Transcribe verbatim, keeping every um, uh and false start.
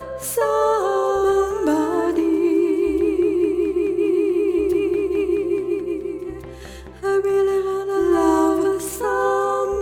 somebody. I really wanna love somebody.